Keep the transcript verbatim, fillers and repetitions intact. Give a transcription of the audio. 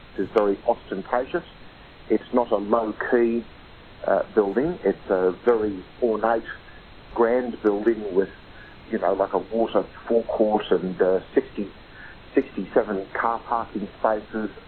is very ostentatious. It's not a low-key uh, building. It's a very ornate, grand building with, you know, like a water forecourt and uh, sixty, sixty-seven car parking spaces,